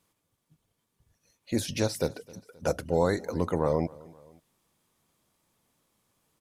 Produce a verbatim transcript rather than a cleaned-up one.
He suggested that the boy look around.